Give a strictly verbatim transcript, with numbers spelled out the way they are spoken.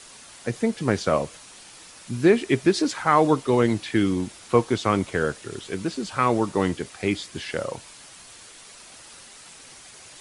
I think to myself, this if this is how we're going to focus on characters, if this is how we're going to pace the show,